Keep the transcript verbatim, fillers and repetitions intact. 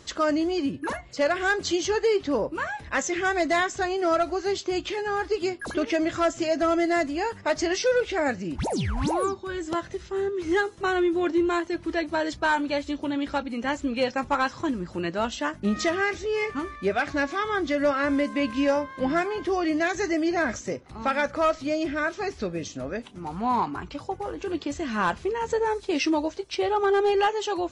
چکانی میری؟ من؟ چرا هم چی شده ای تو؟ من؟ اصلا همه درس ها اینا رو گذاشته کنار دیگه. تو که میخواستی ادامه ندی ها؟ و چرا شروع کردی؟ آه خب از وقتی فهمیدم منو میبردین مهد کودک بعدش برمیگشتین خونه میخوابیدین تصمیم گرفتم فقط خانمی خونه داشتم. این چه حرفیه؟ ها؟ یه وقت نفهمم جلو عمت بگی ها. اون همینطوری نزده میرقصه. فقط کافیه این حرف از تو بشنوه. ماما من که خب حالا جلو کسی حرفی نزدم که شما گفتید چرا منم علتشو